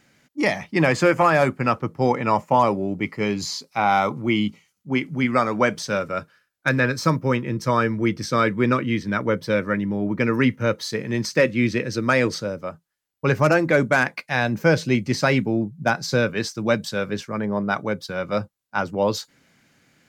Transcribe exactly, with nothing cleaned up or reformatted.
Yeah, you know, so if I open up a port in our firewall because uh, we we we run a web server, and then at some point in time we decide we're not using that web server anymore, we're going to repurpose it and instead use it as a mail server. Well, if I don't go back and firstly disable that service, the web service running on that web server, as was,